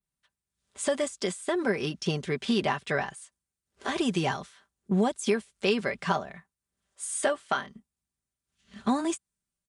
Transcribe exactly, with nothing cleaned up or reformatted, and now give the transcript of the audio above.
So this December eighteenth repeat after us. Buddy the Elf, what's your favorite color? So fun. Only